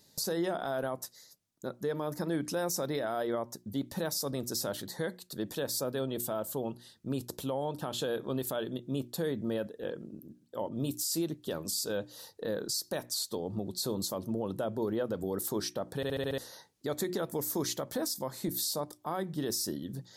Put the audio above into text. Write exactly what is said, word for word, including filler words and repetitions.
säga är att det man kan utläsa det är ju att vi pressade inte särskilt högt. Vi pressade ungefär från mittplan, kanske ungefär mitthöjd med ja, mittcirkelns eh, spets då mot Sundsvalls mål. Där började vår första press. Jag tycker att vår första press var hyfsat aggressiv.